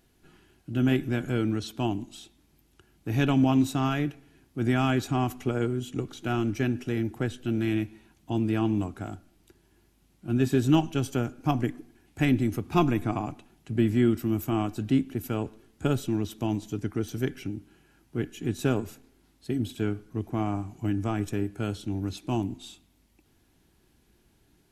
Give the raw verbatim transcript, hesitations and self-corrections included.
and to make their own response. The head on one side, with the eyes half closed, looks down gently and questioningly on the onlooker. And this is not just a public painting for public art to be viewed from afar. It's a deeply felt personal response to the crucifixion, which itself seems to require or invite a personal response.